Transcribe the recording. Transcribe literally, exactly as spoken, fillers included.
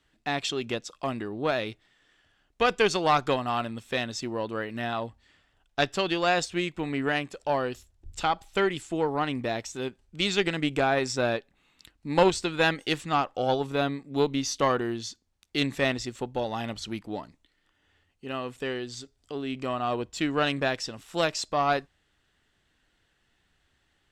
actually gets underway. But there's a lot going on in the fantasy world right now. I told you last week when we ranked our top thirty-four running backs that these are going to be guys that most of them, if not all of them, will be starters in fantasy football lineups week one. You know, if there's a league going on with two running backs in a flex spot,